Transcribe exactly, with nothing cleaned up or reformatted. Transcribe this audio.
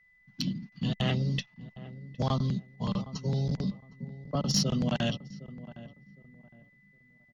and one or two person were